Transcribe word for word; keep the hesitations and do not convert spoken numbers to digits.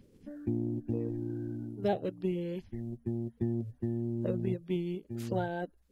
That would be that would be a B flat